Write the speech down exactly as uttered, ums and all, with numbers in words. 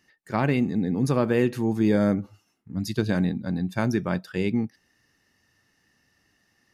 gerade in, in, in unserer Welt, wo wir, man sieht das ja an den, an den Fernsehbeiträgen,